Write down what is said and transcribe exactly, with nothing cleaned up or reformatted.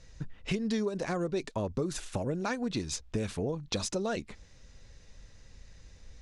Hindu and Arabic are both foreign languages, therefore just alike.